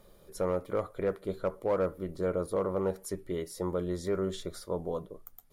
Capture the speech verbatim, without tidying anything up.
на трех крепких опорах в виде разорванных цепей, символизирующих свободу.